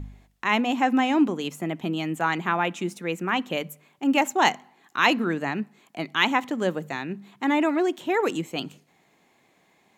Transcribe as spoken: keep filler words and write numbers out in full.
I may have my own beliefs and opinions on how I choose to raise my kids, and guess what? I grew them, and I have to live with them, and I don't really care what you think.